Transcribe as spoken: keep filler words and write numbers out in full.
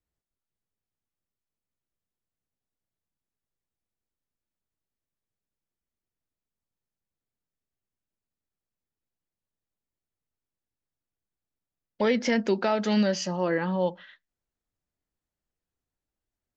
我以前读高中的时候，然后